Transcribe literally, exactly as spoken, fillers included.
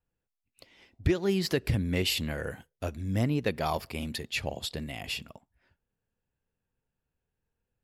Billy's the commissioner of many of the golf games at Charleston National.